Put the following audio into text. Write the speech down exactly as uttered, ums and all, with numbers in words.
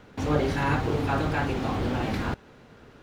สวัสดีครับคุณลูกค้าต้องการติดต่อเรื่องอะไรครับ